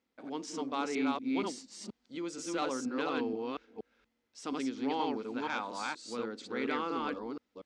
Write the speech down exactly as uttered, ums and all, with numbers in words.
Once somebody, once you as a seller know something is wrong with the house, whether it's radon or